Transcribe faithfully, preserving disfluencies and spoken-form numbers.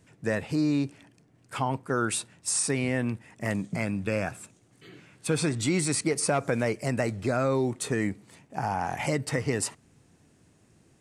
that he conquers sin and, and death. So it says Jesus gets up and they, and they go to uh, head to his